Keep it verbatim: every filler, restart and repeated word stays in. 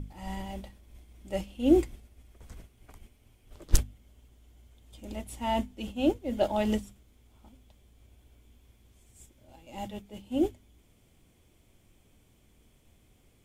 add the hing. Okay, let's add the hing. The oil is hot. So I added the hing.